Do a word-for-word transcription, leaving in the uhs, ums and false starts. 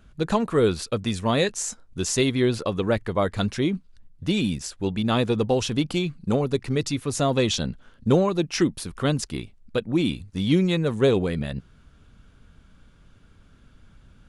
The conquerors of these riots, the saviors of the wreck of our country, these will be neither the Bolsheviki, nor the Committee for Salvation, nor the troops of Kerensky, but we, the Union of Railwaymen.